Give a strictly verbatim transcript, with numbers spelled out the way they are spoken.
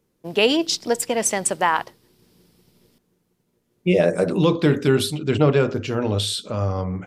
engaged? Let's get a sense of that. Yeah, look, there, there's there's no doubt that journalists um,